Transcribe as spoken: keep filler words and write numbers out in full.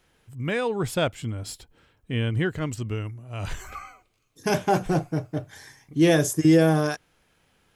Male receptionist in Here Comes the Boom. Uh. Yes, the uh,